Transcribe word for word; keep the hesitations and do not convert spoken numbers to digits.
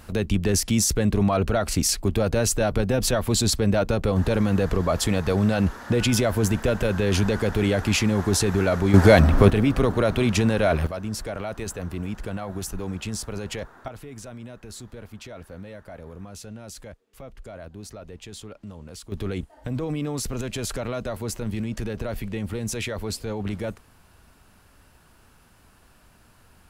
de tip deschis pentru malpraxis. Cu toate astea, pedepsa a fost suspendată pe un termen de probațiune de un an. Decizia a fost dictată de judecătoria Chișinău cu sediul la Buiugani. Potrivit procuratorii generale, Vadim Scarlat este învinuit că în august două mii cincisprezece ar fi examinată superficial femeia care urma să nască, fapt care a dus la decesul nou-născutului. În două mii nouăsprezece, Scarlat a fost învinuit de trafic de influență și a fost obligat